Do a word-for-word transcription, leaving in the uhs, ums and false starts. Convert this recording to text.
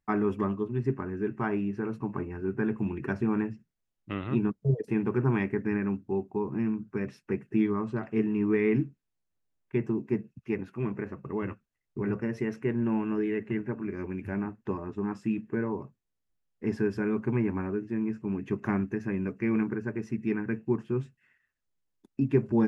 a los bancos principales del país, a las compañías de telecomunicaciones. Y Ujú. no sé, siento que también hay que tener un poco en perspectiva, o sea, el nivel que tú que tienes como empresa. Pero bueno, igual lo que decía es que no, no diré que en República Dominicana todas son así, pero eso es algo que me llama la atención y es como chocante sabiendo que una empresa que sí tiene recursos y que puede